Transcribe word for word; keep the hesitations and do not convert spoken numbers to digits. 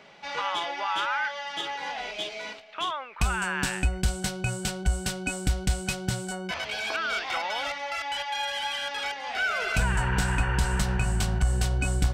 好玩，痛快，自由。